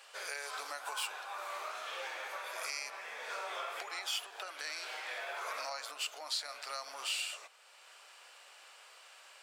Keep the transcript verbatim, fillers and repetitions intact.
é, do Mercosul. E por isso também nós nos concentramos